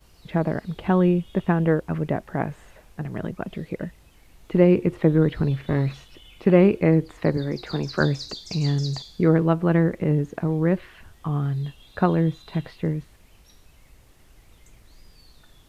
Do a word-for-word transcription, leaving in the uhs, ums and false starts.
each other. I'm Kelly, the founder of Odette Press, and I'm really glad you're here. Today it's February twenty-first. Today it's February twenty-first, and your love letter is a riff on colors, textures.